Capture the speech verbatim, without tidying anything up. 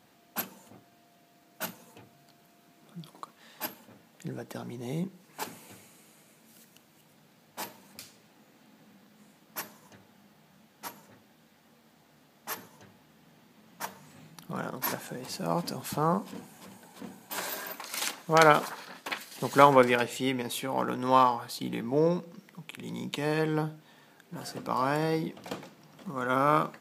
Donc, elle va terminer. Voilà, donc la feuille sort, enfin. Voilà. Donc là, on va vérifier, bien sûr, le noir, s'il est bon. Donc il est nickel. Là, c'est pareil. Voilà.